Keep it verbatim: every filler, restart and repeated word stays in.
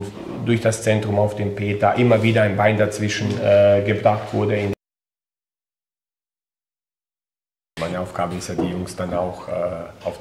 durch das Zentrum auf den Peter immer wieder ein Bein dazwischen äh, gebracht wurde. Meine Aufgabe ist ja, die Jungs dann auch äh, auf